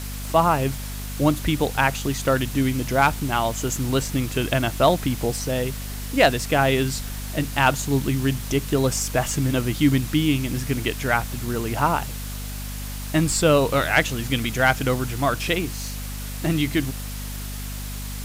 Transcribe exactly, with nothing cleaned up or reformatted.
five, once people actually started doing the draft analysis and listening to N F L people say, yeah, this guy is an absolutely ridiculous specimen of a human being and is going to get drafted really high. And so, or actually he's going to be drafted over Jamar Chase. And you could